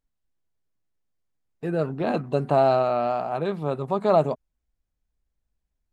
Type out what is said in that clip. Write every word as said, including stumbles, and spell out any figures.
ايه ده بجد؟ ده انت عارفها؟ ده فاكر هتوقع.